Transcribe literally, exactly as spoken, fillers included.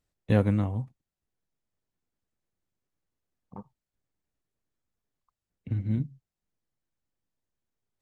Ja, genau. Mhm.